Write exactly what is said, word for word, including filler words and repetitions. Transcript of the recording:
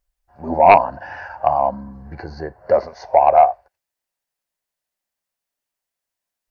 move on um, because it doesn't spot up.